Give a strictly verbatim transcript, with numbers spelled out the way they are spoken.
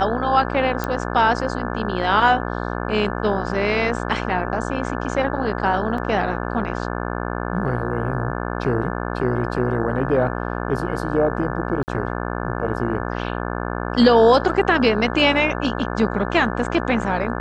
uno va a querer su espacio, su intimidad. Entonces, ay, la verdad sí, sí quisiera como que cada uno quedara con eso. Bueno, bueno, no. Chévere, chévere, chévere. Buena idea. Eso, eso lleva tiempo, pero chévere. Me parece bien. Lo otro que también me tiene, y, y yo creo que antes que pensar en